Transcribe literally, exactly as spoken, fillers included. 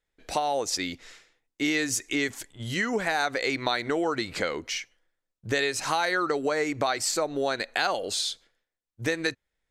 policy is if you have a minority coach that is hired away by someone else, then the